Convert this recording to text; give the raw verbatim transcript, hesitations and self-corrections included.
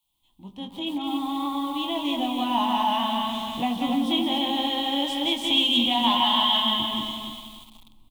Butatzino bide daua, las donzelles de seguirà.